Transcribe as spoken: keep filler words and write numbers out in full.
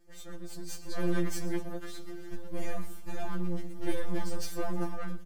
Services, Zolix, and Networks. We have um, databases from